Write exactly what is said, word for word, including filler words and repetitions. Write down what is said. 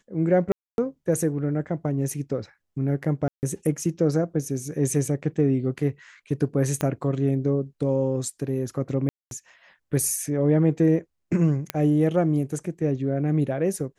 Un gran producto te asegura una campaña exitosa. Una campaña es- exitosa, pues es, es esa que te digo que, que tú puedes estar corriendo dos, tres, cuatro meses. Pues sí, obviamente hay herramientas que te ayudan a mirar eso.